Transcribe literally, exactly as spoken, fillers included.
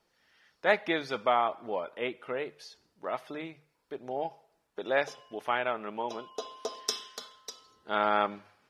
That gives about, what, eight crepes, roughly, a bit more, a bit less. We'll find out in a moment. Um,